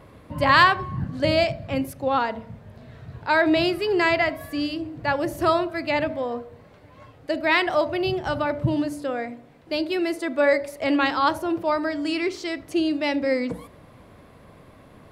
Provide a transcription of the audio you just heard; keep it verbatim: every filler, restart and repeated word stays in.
Dab, Lit, and Squad. Our amazing night at sea that was so unforgettable. The grand opening of our Puma store. Thank you, Mister Burks, and my awesome former leadership team members.